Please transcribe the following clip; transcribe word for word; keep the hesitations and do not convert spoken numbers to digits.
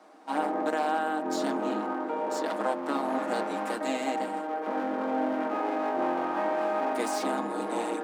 Abbracciami se avrò paura di cadere, che siamo in